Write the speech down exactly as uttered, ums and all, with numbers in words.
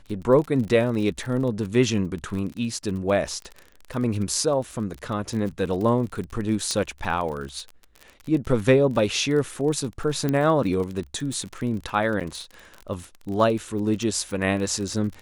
He'd broken down the eternal division between East and West, coming himself from the continent that alone could produce such powers. He had prevailed by sheer force of personality over the two supreme tyrants of life, religious fanaticism,